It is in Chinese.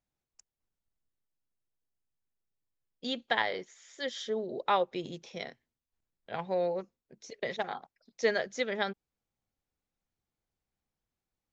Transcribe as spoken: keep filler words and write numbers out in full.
一百四十五澳币一天，然后基本上真的基本上